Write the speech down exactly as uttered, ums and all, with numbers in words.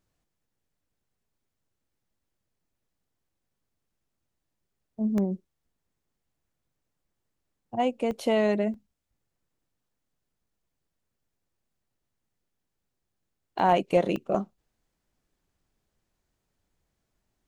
Ujú. Ay, qué chévere. Ay, qué rico.